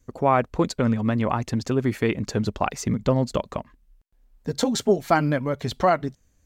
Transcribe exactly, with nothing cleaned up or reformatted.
Required points only on menu items, delivery fee and terms apply. See mcdonalds dot com. The TalkSport Fan Network is proudly